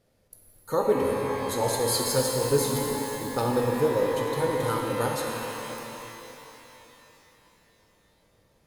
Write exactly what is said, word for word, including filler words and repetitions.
Carpenter was also a successful businessman and founded the village of Tarrytown, Nebraska.